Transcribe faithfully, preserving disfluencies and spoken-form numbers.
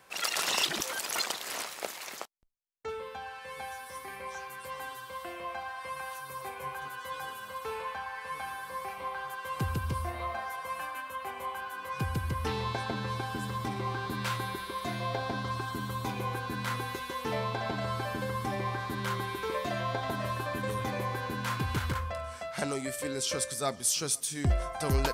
I know you're feeling stressed cause I've been stressed too. Don't let